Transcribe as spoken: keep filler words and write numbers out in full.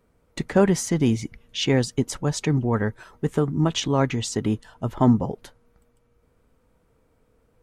Dakota City shares its western border with the much larger city of Humboldt.